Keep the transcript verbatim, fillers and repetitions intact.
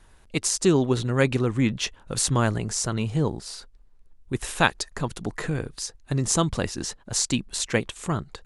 It still was an irregular ridge of smiling sunny hills, with fat, comfortable curves, and in some places a steep, straight front.